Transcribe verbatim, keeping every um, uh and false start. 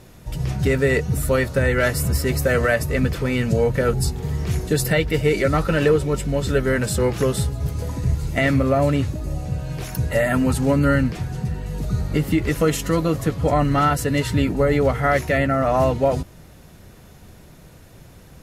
Give it five day rest to six day rest in between workouts. Just take the hit. You're not going to lose much muscle if you're in a surplus. And Maloney um, was wondering if you if I struggled to put on mass initially, were you a hard gainer at all? What